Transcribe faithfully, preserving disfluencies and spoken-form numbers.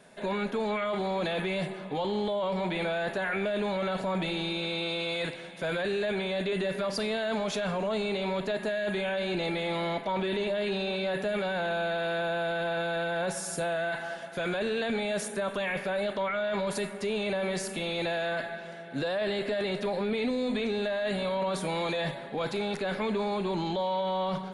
كنتم توعظون به والله بما تعملون خبير. فمن لم يجد فصيام شهرين متتابعين من قبل أن يتماسا فمن لم يستطع فإطعام ستين مسكينا ذلك لتؤمنوا بالله ورسوله وتلك حدود الله